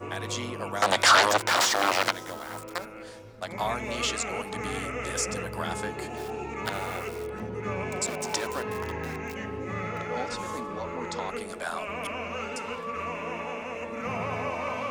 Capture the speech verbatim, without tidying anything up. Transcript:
strategy around the kind of customer we're going to go after. Like, our niche is going to be this demographic. Um, so it's different. Ultimately, what we're talking about